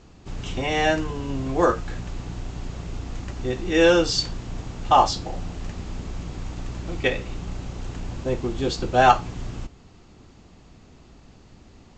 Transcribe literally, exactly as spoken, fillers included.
can work. It is possible. Okay, I think we've just about